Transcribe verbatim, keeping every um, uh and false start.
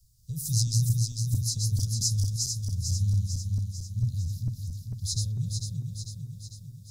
اف زيرو تساوي خمسة وأربعين من ألف تساوي